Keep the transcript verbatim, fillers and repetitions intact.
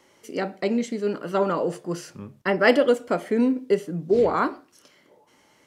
Ja, eigentlich wie so ein Saunaaufguss. Hm. Ein weiteres Parfüm ist Boa.